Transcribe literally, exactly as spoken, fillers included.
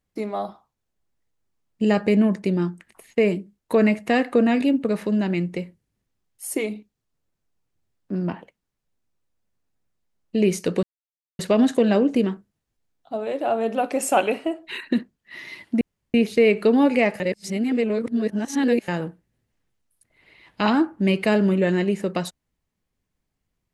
Última. La penúltima. C. Conectar con alguien profundamente. Sí. Vale. Listo, pues, pues vamos con la última. A ver, a ver lo que sale. Dice, ¿cómo reaccionar? Luego no es más analizado. A. Me calmo y lo analizo paso